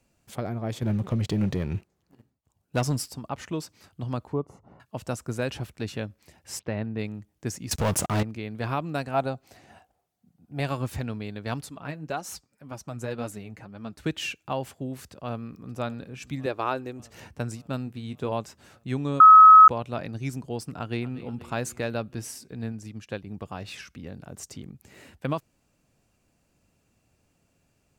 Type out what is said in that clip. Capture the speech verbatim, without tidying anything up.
Fall einreiche, dann bekomme ich den und den. Lass uns zum Abschluss nochmal kurz auf das gesellschaftliche Standing des E-Sports eingehen. Wir haben da gerade mehrere Phänomene. Wir haben zum einen das, was man selber sehen kann. Wenn man Twitch aufruft ähm, und sein Spiel der Wahl nimmt, dann sieht man, wie dort junge Sportler in riesengroßen Arenen um Preisgelder bis in den siebenstelligen Bereich spielen als Team. Wenn man